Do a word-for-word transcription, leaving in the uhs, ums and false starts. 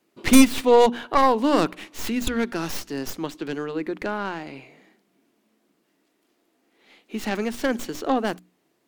peaceful. Oh, look, Caesar Augustus must have been a really good guy. He's having a census. Oh, that's